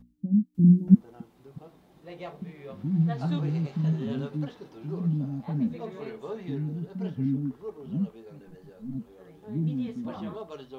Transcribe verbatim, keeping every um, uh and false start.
La garbure. La soupe. Il y en a presque toujours, ça. Quand il faut le boire, il y a presque toujours, vous en avez dans les maisons. Midi et soir.